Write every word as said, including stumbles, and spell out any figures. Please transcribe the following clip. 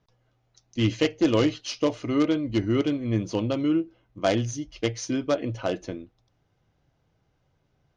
Defekte Leuchtstoffröhren gehören in den Sondermüll, weil sie Quecksilber enthalten.